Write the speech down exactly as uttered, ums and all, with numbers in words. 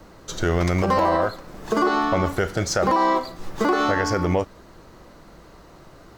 Two, and then the bar on the fifth and seventh. Like I said, the most